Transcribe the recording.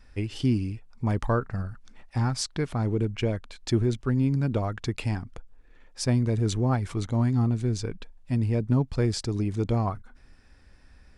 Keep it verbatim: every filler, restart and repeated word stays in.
He, my partner, asked if I would object to his bringing the dog to camp, saying that his wife was going on a visit and he had no place to leave the dog.